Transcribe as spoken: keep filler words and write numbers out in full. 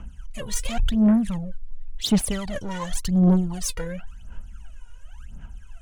"It was Captain Myrtle," she said at last in a low whisper.